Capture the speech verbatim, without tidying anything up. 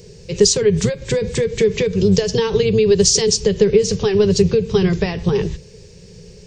This sort of drip, drip, drip, drip, drip does not leave me with a sense that there is a plan, whether it's a good plan or a bad plan.